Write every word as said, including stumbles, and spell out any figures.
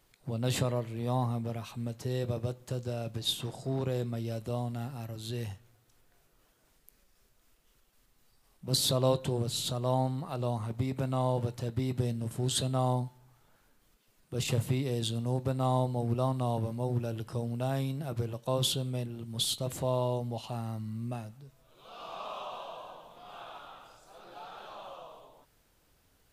ونشر الرياح برحمته وبتد بالصخور ميدان أرضه والصلاة والسلام على حبيبنا وطبيب نفوسنا وشفيع ذنوبنا مولانا ومولى الكونين أبي القاسم المصطفى محمد.